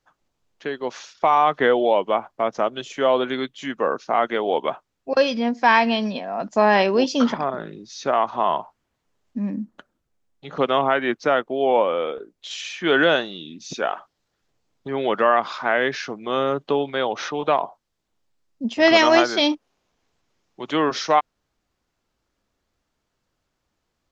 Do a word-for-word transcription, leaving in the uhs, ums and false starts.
这个发给我吧，把咱们需要的这个剧本发给我吧。我已经发给你了，在微我信上。看一下哈，嗯，你可能还得再给我确认一下，因为我这儿还什么都没有收到，你你确定可能还得，微信？我就是刷